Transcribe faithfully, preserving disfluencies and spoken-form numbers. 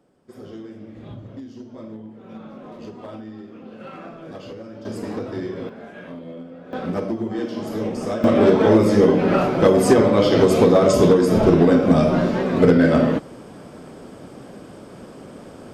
I županu, županiji, našoj Ani čestitati na dugovječnosti ovog sajma koji je prolazio kao i cijelo naše gospodarstvo doista turbulentna vremena.